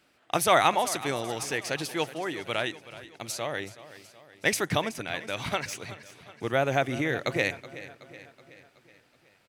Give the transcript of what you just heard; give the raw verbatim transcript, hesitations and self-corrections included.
I'm sorry, I'm also feeling a little sick, so I just feel for you, but I, I'm sorry. Thanks for coming tonight, though, honestly. Would rather have you here. Okay.